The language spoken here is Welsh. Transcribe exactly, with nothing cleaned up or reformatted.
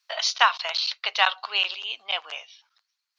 ystafell gyda'r gwely newydd.